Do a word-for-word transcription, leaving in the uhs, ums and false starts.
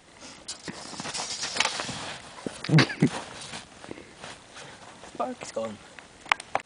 Spark's gone.